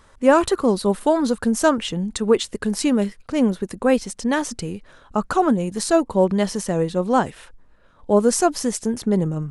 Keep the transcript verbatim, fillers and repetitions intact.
The articles or forms of consumption to which the consumer clings with the greatest tenacity are commonly the so-called necessaries of life, or the subsistence minimum.